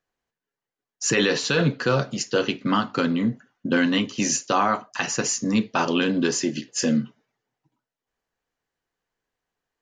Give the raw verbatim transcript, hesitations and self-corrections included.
C'est le seul cas historiquement connu d'un inquisiteur assassiné par l'une de ses victimes.